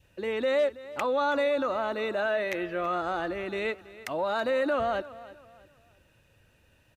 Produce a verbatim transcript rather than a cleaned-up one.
Lele, awalelo, alela, ejo, alele, awalelo.